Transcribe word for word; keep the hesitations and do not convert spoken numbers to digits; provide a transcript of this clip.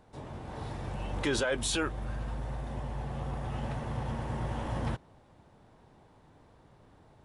Because I'd sur-